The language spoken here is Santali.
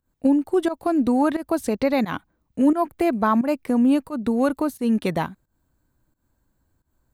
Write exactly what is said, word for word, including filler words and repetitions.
ᱩᱱᱠᱩ ᱡᱚᱠᱷᱚᱱ ᱫᱩᱣᱟᱹᱨ ᱨᱮᱠᱚ ᱥᱮᱴᱮᱨ ᱮᱱᱟ, ᱩᱱ ᱚᱠᱛᱮ ᱵᱟᱸᱵᱽᱲᱮ ᱠᱟᱹᱢᱤᱭᱟᱹ ᱠᱚ ᱫᱩᱣᱟᱹᱨ ᱠᱚ ᱥᱤᱧ ᱠᱮᱫᱟ ᱾